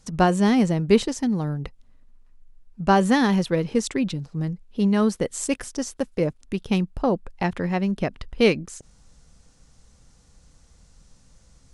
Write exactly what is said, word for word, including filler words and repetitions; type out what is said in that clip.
Bazin is ambitious and learned. Bazin has read history, gentlemen. He knows that Sixtus the Fifth became pope after having kept pigs.